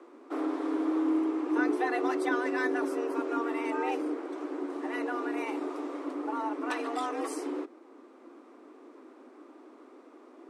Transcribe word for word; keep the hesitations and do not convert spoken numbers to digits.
Thanks very much, Alec Anderson, for nominating me. And I nominate Brother Brian Lawrence.